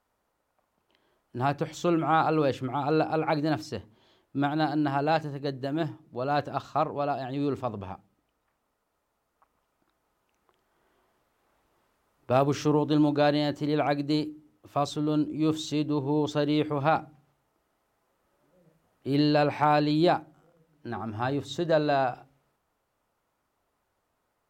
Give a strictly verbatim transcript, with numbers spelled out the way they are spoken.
أنها تحصل مع الويش مع العقد نفسه، معنى أنها لا تتقدمه ولا تأخر ولا يعني يلفظ بها. باب الشروط المقارنة للعقد. فصل. يفسده صريحها إلا الحالية. نعم، ها يفسد